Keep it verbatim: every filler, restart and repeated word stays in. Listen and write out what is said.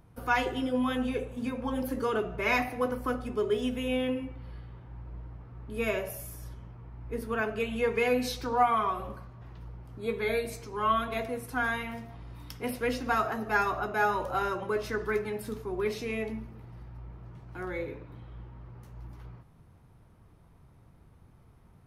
fight anyone. You're, you're willing to go to bat for what the fuck you believe in. Yes, is what I'm getting. You're very strong. You're very strong at this time, especially about about about um, what you're bringing to fruition. All right.